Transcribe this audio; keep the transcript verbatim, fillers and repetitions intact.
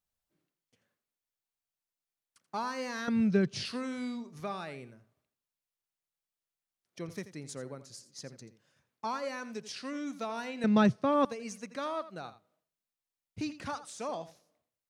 I am the true vine. John fifteen, sorry, one to seventeen. I am the true vine, and my Father is the gardener. He cuts off